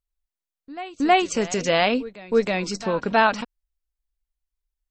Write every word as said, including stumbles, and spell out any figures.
Later today, we're going to talk about